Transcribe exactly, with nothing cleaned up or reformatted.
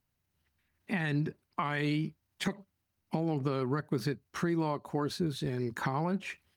And I took all of the requisite pre-law courses in college.